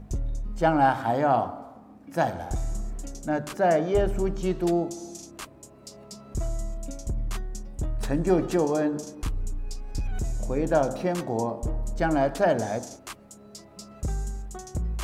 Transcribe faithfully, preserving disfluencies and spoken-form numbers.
将来还要再来。那在耶稣基督成就救恩，回到天国，将来再来